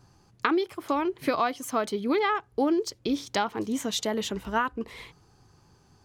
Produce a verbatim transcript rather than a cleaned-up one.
Am Mikrofon für euch ist heute Julia und ich darf an dieser Stelle schon verraten,